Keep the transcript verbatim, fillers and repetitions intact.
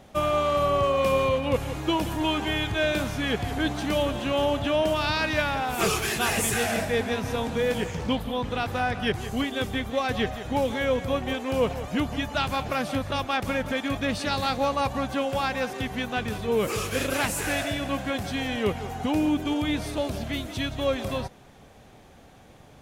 Do Fluminense, John John John Arias, na primeira intervenção dele, no contra-ataque, William Bigode correu, dominou, viu que dava para chutar, mas preferiu deixar lá rolar pro John Arias, que finalizou, rasteirinho no cantinho, tudo isso aos vinte e dois do